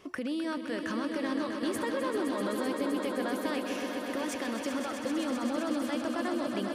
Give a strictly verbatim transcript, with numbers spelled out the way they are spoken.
クリーンアップ鎌倉のインスタグラムも覗いてみてください。詳しくは後ほど海を守ろうのサイトからもリンク